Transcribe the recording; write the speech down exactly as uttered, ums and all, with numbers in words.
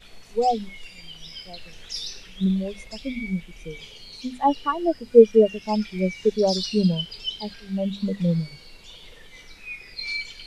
Well, the most touching thing to say, since I find that the faces of the country has patriotic humor, I shall mention it no more.